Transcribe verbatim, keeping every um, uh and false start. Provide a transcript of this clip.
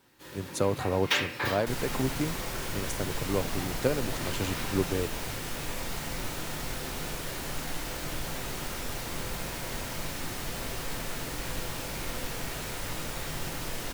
נמצאות חברות של פרייבט אקוויטי, מן הסתם יקבלו אחוז יותר נמוך מאשר שיקבלו ב...